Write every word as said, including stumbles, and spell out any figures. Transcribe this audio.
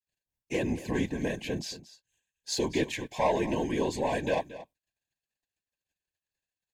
in three dimensions. So get your polynomials lined up.